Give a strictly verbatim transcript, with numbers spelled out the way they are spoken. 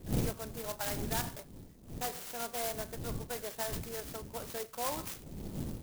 estoy yo contigo para ayudarte. ¿Sabes? Esto no te, no te preocupes, ya sabes que yo soy, soy coach